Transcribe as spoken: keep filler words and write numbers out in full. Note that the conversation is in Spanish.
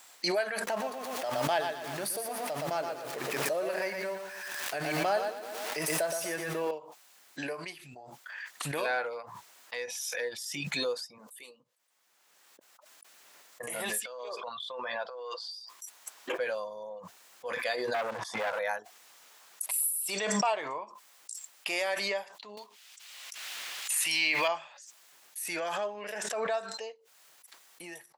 igual no estamos tan mal, y no somos tan malos, porque todo el reino animal está haciendo lo mismo, ¿no? Claro, es el ciclo sin fin, en donde ciclo... todos consumen a todos, pero porque hay una necesidad real. Sin embargo, ¿qué harías tú si vas, si vas a un restaurante y después